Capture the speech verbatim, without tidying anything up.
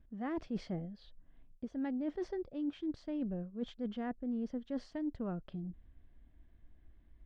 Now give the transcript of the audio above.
That, he says, is a magnificent ancient saber which the Japanese have just sent to our king.